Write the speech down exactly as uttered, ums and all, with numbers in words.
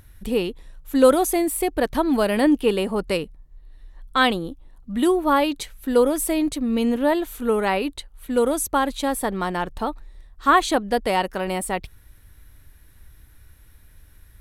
ध्ये फ्लोरोसेन्सचे प्रथम वर्णन केले होते आणि blue white fluorescent mineral fluorite फ्लोरोस्पारच्या सन्मानार्थ हा शब्द तयार करण्यासाठी